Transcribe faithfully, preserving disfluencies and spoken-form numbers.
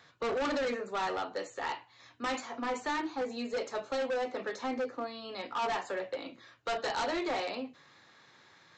But one of the reasons why I love this set, my, t my son has used it to play with and pretend to clean and all that sort of thing. But the other day,